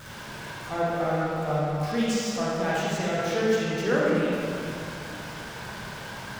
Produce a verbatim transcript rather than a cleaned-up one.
Our, our uh, priests, our, I should say our church in Germany,